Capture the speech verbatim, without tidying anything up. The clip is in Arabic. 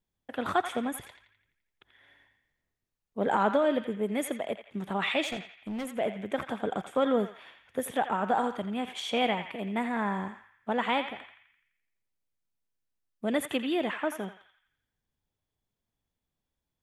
لكن الخطف مثلا، والاعضاء اللي بت- الناس بقت متوحشه، الناس بقت بتخطف الاطفال وتسرق اعضائها وترميها في الشارع كانها ولا حاجه. وناس كبيره حصل.